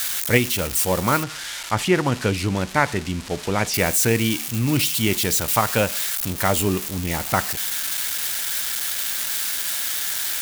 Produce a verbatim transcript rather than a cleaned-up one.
Rachel Foreman afirmă că jumătate din populația țării nu știe ce să facă în cazul unui atac.